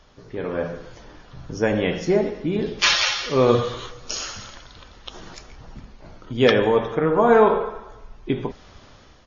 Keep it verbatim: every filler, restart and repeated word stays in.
первое занятие. И э, я его открываю и